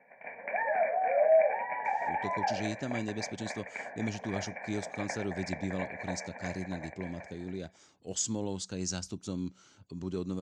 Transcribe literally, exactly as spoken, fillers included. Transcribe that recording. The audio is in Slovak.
útokov, čiže je tam aj nebezpečenstvo. Vieme, že tú vašu kyjevskú kanceláriu vedie bývalá ukrajinská kariérna diplomatka Julia Osmolovská, je zástupcom, bude od